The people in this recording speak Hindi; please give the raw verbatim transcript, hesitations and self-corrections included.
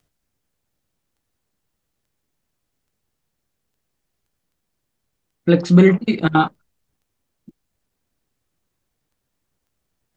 फ्लेक्सिबिलिटी, हाँ।